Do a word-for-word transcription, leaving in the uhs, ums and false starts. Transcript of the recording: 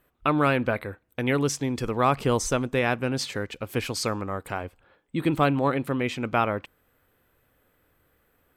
I'm Ryan Becker, and you're listening to the Rock Hill Seventh-day Adventist Church official sermon archive. You can find more information about our